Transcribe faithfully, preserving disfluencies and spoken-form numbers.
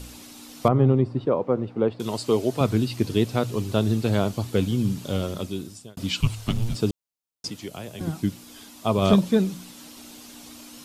Ich war mir nur nicht sicher, ob er nicht vielleicht in Osteuropa billig gedreht hat und dann hinterher einfach Berlin, äh, also es ist ja die Schrift ist ja so C G I eingefügt, ja. aber... Für, für,